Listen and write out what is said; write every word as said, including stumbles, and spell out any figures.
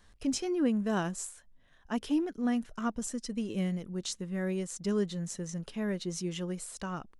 Continuing thus, I came at length opposite to the inn at which the various diligences and carriages usually stopped.